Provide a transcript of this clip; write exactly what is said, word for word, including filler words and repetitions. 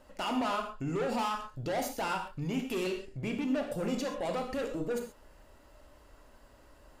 তামা, লোহা, দস্তা, নিকেল, বিভিন্ন খনিজ পদার্থের উপস্থিতি